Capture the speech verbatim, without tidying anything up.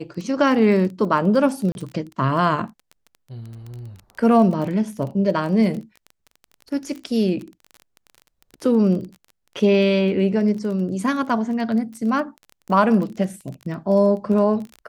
그 휴가를 또 만들었으면 좋겠다. 음, 그런 말을 했어. 근데 나는 솔직히 좀 걔 의견이 좀 이상하다고 생각은 했지만 말은 못했어. 그냥 어 그러